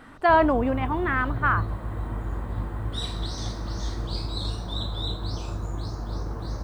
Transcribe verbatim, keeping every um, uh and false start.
เจอหนูอยู่ในห้องน้ำค่ะ